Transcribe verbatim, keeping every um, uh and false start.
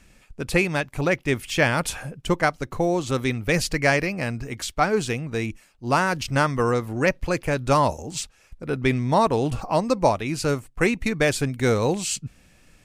The team at Collective Shout took up the cause of investigating and exposing the large number of replica dolls that had been modelled on the bodies of prepubescent girls